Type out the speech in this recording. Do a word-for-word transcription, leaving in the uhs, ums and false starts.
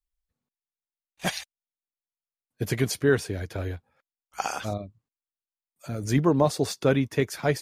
It's a conspiracy, I tell you. Uh, uh, uh, zebra mussel study takes high